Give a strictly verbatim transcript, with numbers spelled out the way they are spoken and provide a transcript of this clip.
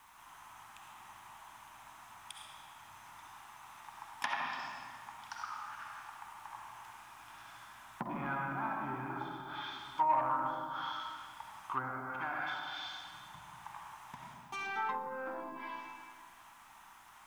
And that is Barb's Grand Cast.